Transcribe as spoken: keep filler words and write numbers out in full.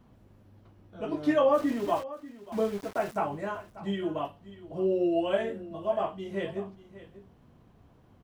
แล้วมึงคิดเอาว่าอยู่ๆแบบมึงจะแต่งเสาเนี้ยอยู่ๆแบบโอ้ยมันก็แบบมีเหตุที่